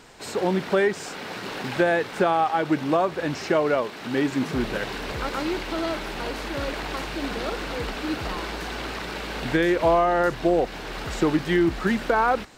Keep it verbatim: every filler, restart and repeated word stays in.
It's the only place that uh, I would love and shout out. Amazing food there. Are your pull-out spice trays custom built or prefab? They are both. So we do prefab